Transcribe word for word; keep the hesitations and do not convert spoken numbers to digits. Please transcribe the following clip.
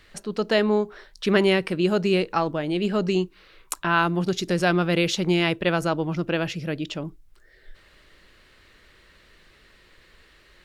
túto tému, či má nejaké výhody alebo aj nevýhody a možno či to je zaujímavé riešenie aj pre vás alebo možno pre vašich rodičov.